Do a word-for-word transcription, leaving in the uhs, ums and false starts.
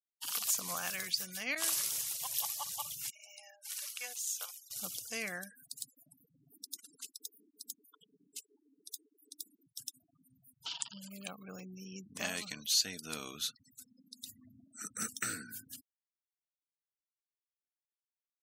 Put some ladders in there. And I guess some up there. You don't really need that. Yeah, you can save those.